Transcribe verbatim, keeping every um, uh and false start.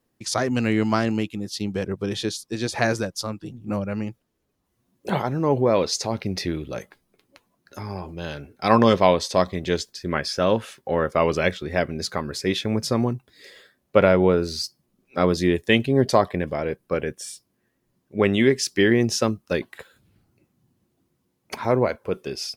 excitement or your mind making it seem better, but it's just it just has that something, you know what I mean? No, I don't know who I was talking to. Like, oh man, I don't know if I was talking just to myself or if I was actually having this conversation with someone, but I was I was either thinking or talking about it. But it's when you experience something, like, how do I put this?